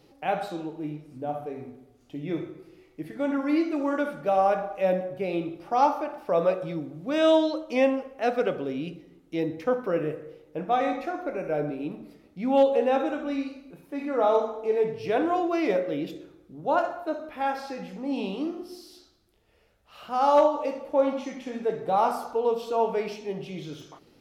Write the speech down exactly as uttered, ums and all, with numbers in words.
absolutely nothing to you. If you're going to read the Word of God and gain profit from it, you will inevitably interpret it. And by interpret it, I mean you will inevitably figure out, in a general way at least, what the passage means, how it points you to the gospel of salvation in Jesus Christ.